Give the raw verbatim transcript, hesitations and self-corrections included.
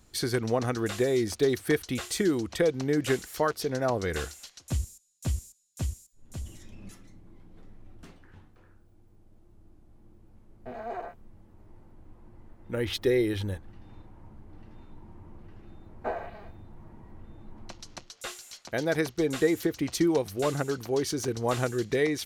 This is in one hundred days, day fifty-two. Ted Nugent farts in an elevator. Nice day, isn't it? And that has been day fifty-two of one hundred Voices in one hundred days.